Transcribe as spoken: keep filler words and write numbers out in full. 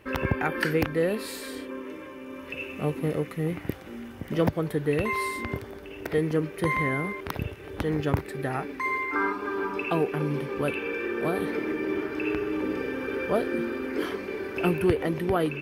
activate this. Okay, okay. Jump onto this. Then jump to here. Then jump to that. Oh, and wait. What? What? Oh, do it. And do I